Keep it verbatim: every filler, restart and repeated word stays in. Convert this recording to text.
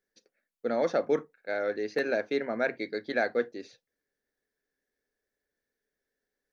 kuna osa purke oli selle firma märgiga kilekotis.